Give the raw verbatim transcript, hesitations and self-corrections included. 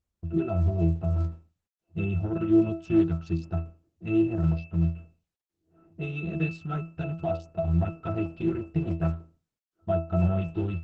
Kyllä huutava. Ei horjunut syytöksistä, ei hermostunut. Ei edes väittänyt vastaan, vaikka Heikki yritti mitä. Vaikka noitui